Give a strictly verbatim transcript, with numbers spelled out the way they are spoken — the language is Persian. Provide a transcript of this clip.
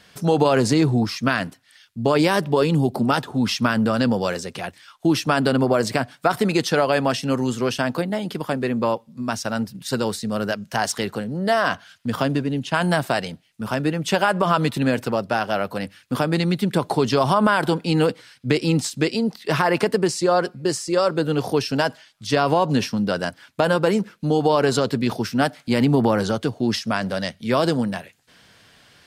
مبارزه هوشمند. باید با این حکومت هوشمندانه مبارزه کرد. هوشمندانه مبارزه کرد. وقتی میگه چراغای ماشین رو روز روشن کنید، نه اینکه بخوایم بریم با مثلا صدا و سیما رو تسخیر کنیم، نه، میخوایم ببینیم چند نفریم، میخوایم ببینیم چقدر با هم میتونیم ارتباط برقرار کنیم، میخوایم ببینیم میتونیم تا کجاها مردم اینو به این به این حرکت بسیار بسیار بدون خشونت جواب نشون دادن. بنابراین مبارزات بی خشونت یعنی مبارزات هوشمندانه. یادمون نره.